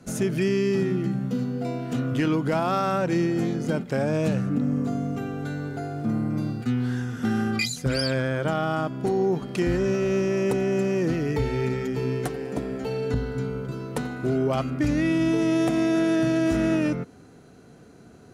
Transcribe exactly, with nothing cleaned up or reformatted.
Se vir de lugares eternos, será porque o apito